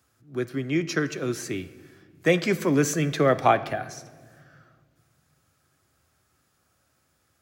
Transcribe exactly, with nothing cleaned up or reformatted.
with Renewed Church O C. Thank you for listening to our podcast.